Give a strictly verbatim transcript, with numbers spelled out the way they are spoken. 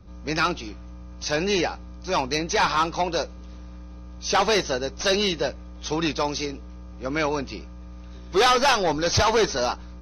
民航局成立啊这种廉价航空的消费者的争议的处理中心，有没有问题？不要让我们的消费者啊